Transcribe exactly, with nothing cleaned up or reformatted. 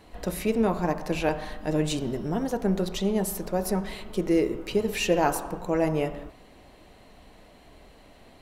To firmy o charakterze rodzinnym. Mamy zatem do czynienia z sytuacją, kiedy pierwszy raz pokolenie